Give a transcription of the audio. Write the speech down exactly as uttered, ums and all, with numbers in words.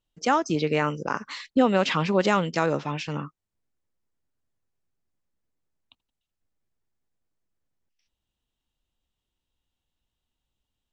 交集这个样子吧。你有没有尝试过这样的交友方式呢？